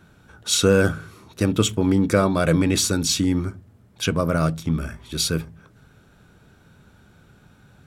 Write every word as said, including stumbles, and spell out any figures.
se těmto vzpomínkám a reminiscencím třeba vrátíme, že se